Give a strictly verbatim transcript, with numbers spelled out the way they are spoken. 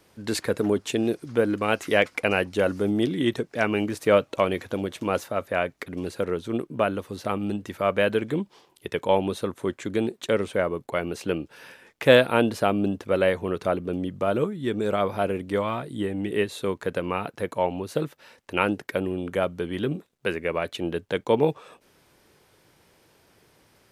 ስድስት ከተሞችን በልማት ያቀናጃል በሚል የኢትዮጵያ መንግስት ያወጣውን የከተሞች ማስፋፊያ እቅድ መሰረዙን ባለፈው ሳምንት ይፋ ቢያደርግም የተቃውሞ ሰልፎቹ ግን ጨርሶ ያበቁ አይመስልም። ከአንድ ሳምንት በላይ ሆኖታል በሚባለው የምዕራብ ሐረርጌዋ የሚኤሶ ከተማ ተቃውሞ ሰልፍ ትናንት ቀኑን ጋብ ቢልም በዘገባችን እንደተጠቆመው